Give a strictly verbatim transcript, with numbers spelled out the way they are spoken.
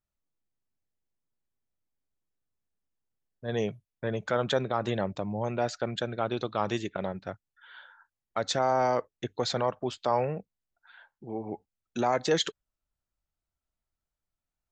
नहीं नहीं नहीं नहीं, करमचंद गांधी नाम था, मोहनदास करमचंद गांधी तो गांधी जी का नाम था। अच्छा, एक क्वेश्चन और पूछता हूँ। वो लार्जेस्ट